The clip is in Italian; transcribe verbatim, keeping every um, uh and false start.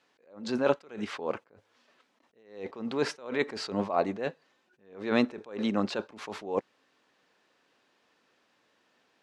è un generatore di fork, eh, con due storie che sono valide, eh, ovviamente poi lì non c'è proof of work.